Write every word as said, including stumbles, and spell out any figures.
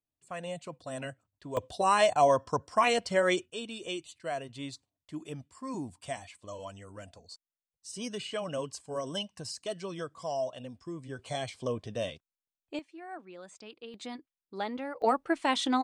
financial planner to apply our proprietary eighty-eight strategies to improve cash flow on your rentals. See the show notes for a link to schedule your call and improve your cash flow today. If you're a real estate agent, lender, or professional